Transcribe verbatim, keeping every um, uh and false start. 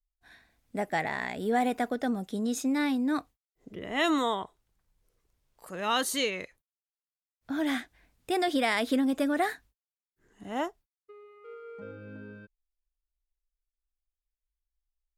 だから言われたことも気にしないの。でも悔しい。ほら、手のひら広げてごらん。え？